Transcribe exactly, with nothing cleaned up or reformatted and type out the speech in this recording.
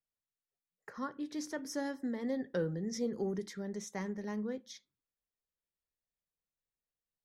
Can't you just observe men and omens in order to understand the language?